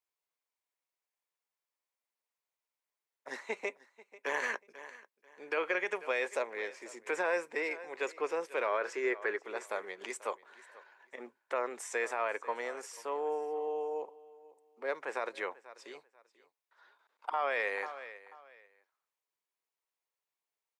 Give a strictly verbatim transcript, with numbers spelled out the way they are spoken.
Yo creo que tú puedes también. Sí, sí, tú sabes de muchas cosas, pero a ver si de películas también. Listo. Entonces, a ver, comienzo. Voy a empezar yo, ¿sí? A ver.